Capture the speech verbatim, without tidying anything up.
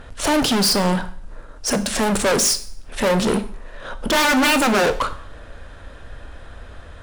"Thank you, sir," said the faint voice faintly, "but I would rather walk."